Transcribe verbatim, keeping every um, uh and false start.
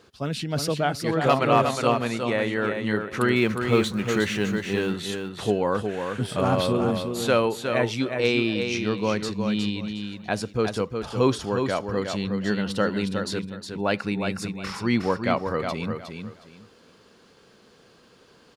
Replenishing myself after you're coming off coming so off many. So yeah, your yeah, your pre and post nutrition is, is poor. poor. Uh, Absolutely. So, so as you as age, you you're going you're to going need, need, as opposed to a post workout protein, protein, you're going to start leaning into likely needs some pre workout protein. protein.